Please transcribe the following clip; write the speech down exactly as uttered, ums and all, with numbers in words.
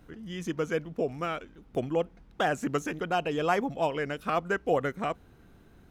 ยี่สิบเปอร์เซ็นต์ ผมอะผมลด แปดสิบเปอร์เซ็นต์ ก็ได้แต่อย่าไล่ผมออกเลยนะครับได้โปรดนะครับ